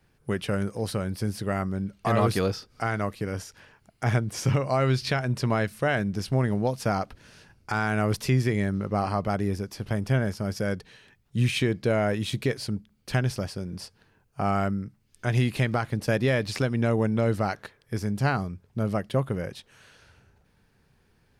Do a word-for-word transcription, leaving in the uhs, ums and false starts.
which also owns Instagram and, and I Oculus. Was, and Oculus. And so I was chatting to my friend this morning on WhatsApp, and I was teasing him about how bad he is at playing tennis. And I said, you should uh, you should get some tennis lessons. Um, and he came back and said, yeah, just let me know when Novak is in town, Novak Djokovic.